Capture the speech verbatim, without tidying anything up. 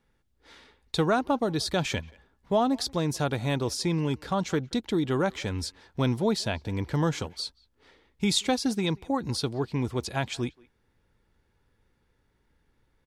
To wrap up our discussion, Juan explains how to handle seemingly contradictory directions when voice acting in commercials. He stresses the importance of working with what's actually